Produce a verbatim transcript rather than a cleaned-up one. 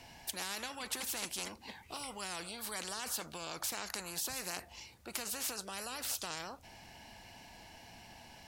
Now, I know what you're thinking. Oh, well, you've read lots of books. How can you say that? Because this is my lifestyle.